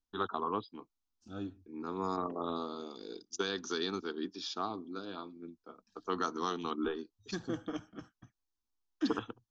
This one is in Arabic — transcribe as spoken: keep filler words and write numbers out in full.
قلت لك على راسنا. ايوه. انما زيك زينا زي بقية الشعب، لا يا عم انت هتوجع دماغنا ولا ايه؟